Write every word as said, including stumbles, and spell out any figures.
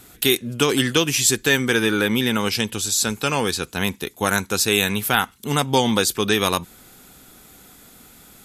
che do, il dodici settembre del millenovecentosessantanove, esattamente quarantasei anni fa, una bomba esplodeva alla